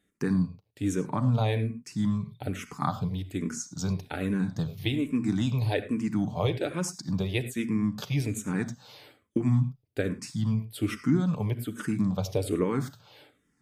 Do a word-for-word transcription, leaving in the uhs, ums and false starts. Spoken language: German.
Denn diese Online-Team-Ansprache-Meetings sind eine der wenigen Gelegenheiten, die du heute hast in der jetzigen Krisenzeit, um dein Team zu spüren, um mitzukriegen, was da so läuft